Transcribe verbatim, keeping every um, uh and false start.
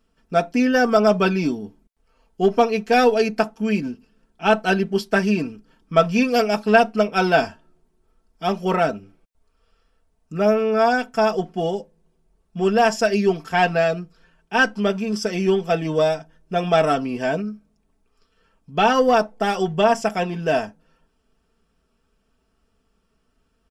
na tila mga baliw, upang ikaw ay takwil at alipustahin maging ang aklat ng Allah, ang Quran. Nangakaupo mula sa iyong kanan at maging sa iyong kaliwa ng maramihan? Bawat tao ba sa kanila